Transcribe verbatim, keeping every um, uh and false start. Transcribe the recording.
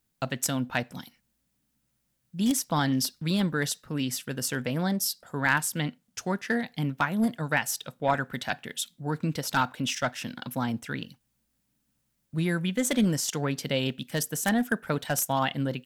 of its own pipeline. These funds reimbursed police for the surveillance, harassment, torture, and violent arrest of water protectors working to stop construction of Line three. We are revisiting this story today because the Center for Protest Law and Litigation